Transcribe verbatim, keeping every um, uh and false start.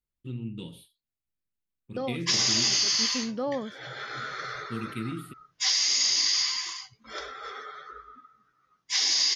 son un dos. ¿Por qué? Dos. Porque dice, Porque dicen dos. porque dice